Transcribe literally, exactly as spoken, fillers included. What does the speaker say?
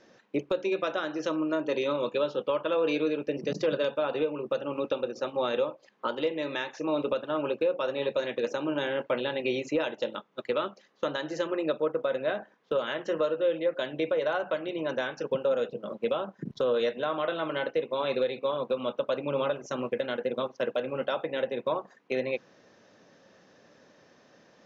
இப்போதைக்கு பார்த்தா அஞ்சு சம்முன்னு தான் தெரியும் ஓகேவா. ஸோ டோட்டலாக ஒரு இருபது இருபத்தஞ்சு டெஸ்ட் எழுதுறப்ப அதுவே உங்களுக்கு பார்த்தீங்கன்னா நூற்றம்பது சம் ஆயிரும். அதுலேயே மேக்ஸிமம் வந்து பார்த்தீங்கன்னா உங்களுக்கு பதினேழு பதினெட்டு சம்மு என்ன பண்ணலாம், நீங்கள் ஈஸியாக அடிச்சிடலாம் ஓகேவா. ஸோ அந்த அஞ்சு சம்மு நீங்கள் போட்டு பாருங்க. ஸோ ஆன்சர் வருதோ இல்லையோ கண்டிப்பாக ஏதாவது பண்ணி நீங்கள் அந்த ஆன்சர் கொண்டு வர வச்சிடணும் ஓகேவா. ஸோ எல்லா மாடல் நம்ம நடத்திருக்கோம் இது வரைக்கும் ஓகே. மொத்தம் பதிமூணு மாடல் சம்மு கிட்ட நடத்திருக்கோம், சாரி பதிமூணு டாபிக் நடத்திருக்கோம். இது நீங்கள்